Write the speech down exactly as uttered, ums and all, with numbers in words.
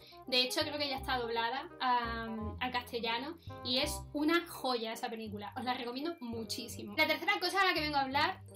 De hecho, creo que ya está doblada a, a castellano y es una joya esa película. Os la recomiendo muchísimo. La tercera cosa de la que vengo a hablar